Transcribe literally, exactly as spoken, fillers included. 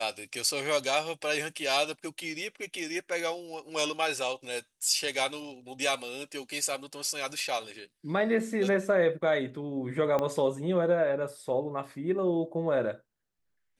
Que eu só jogava pra ir ranqueada porque eu queria, porque queria pegar um, um elo mais alto, né? Chegar no, no diamante ou quem sabe no tão sonhado Challenger. Mas nesse, nessa época aí, tu jogava sozinho, era, era solo na fila ou como era?